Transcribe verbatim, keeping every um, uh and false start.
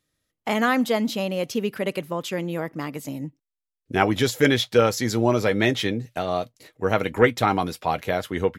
And I'm Jen Chaney, a T V critic at Vulture and New York Magazine. Now, we just finished uh, season one, as I mentioned. Uh, we're having a great time on this podcast. We hope